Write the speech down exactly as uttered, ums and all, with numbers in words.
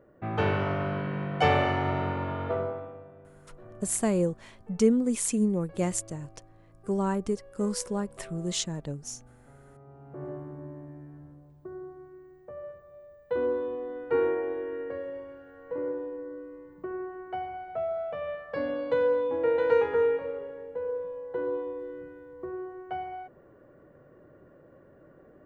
A sail, dimly seen or guessed at, glided ghost-like through the shadows.